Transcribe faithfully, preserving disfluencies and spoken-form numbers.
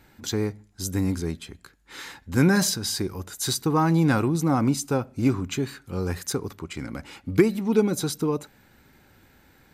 Přeje Zdeněk Zajíček. Dnes si od cestování na různá místa jihu Čech lehce odpočineme. Byť budeme cestovat